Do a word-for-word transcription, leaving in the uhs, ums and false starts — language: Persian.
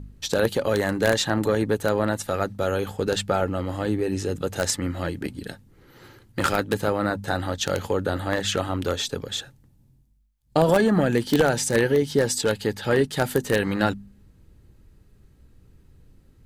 مشترک آیندهش هم گاهی بتواند فقط برای خودش برنامه هایی بریزد و تصمیم هایی بگیرد. میخواهد بتواند تنها چای خوردن هایش را هم داشته باشد. آقای مالکی را از طریق یکی از تراکت های کف ترمینال